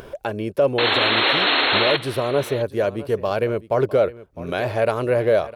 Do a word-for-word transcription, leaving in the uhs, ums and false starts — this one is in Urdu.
انیتا مورجانی کی معجزانہ صحت یابی کے بارے میں پڑھ کر میں حیران رہ گیا۔